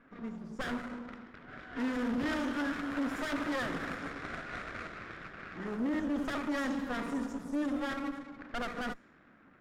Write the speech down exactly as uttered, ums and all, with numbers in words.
Espírito Santo e humilde o Santiago. E humilde o Santiago Francisco Silva para